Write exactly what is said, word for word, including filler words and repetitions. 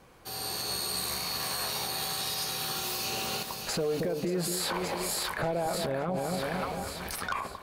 So we've got these cut out now.